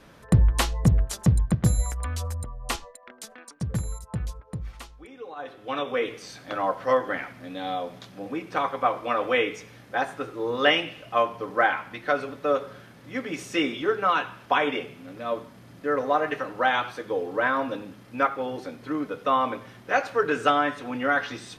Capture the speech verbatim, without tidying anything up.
We utilize one oh eights in our program, and uh, when we talk about one oh eights, that's the length of the wrap, because with the U B C, you're not biting. Now, there are a lot of different wraps that go around the knuckles and through the thumb, and that's for design so when you're actually